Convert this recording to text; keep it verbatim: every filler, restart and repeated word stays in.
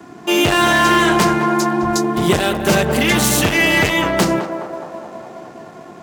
Я, я так решил.